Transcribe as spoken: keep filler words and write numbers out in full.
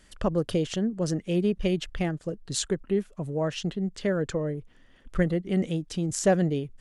Its publication was an eighty-page pamphlet descriptive of Washington Territory, printed in eighteen seventy.